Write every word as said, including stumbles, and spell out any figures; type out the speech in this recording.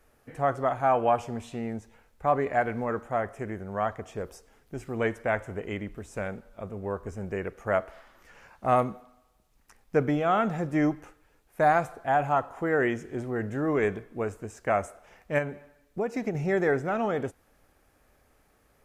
It talks about how washing machines probably added more to productivity than rocket ships. This relates back to the eighty percent of the work is in data prep. Um, the beyond Hadoop fast ad hoc queries is where Druid was discussed. And what you can hear there is not only a